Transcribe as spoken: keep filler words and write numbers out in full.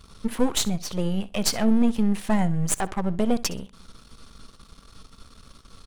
Unfortunately, it only confirms a probability.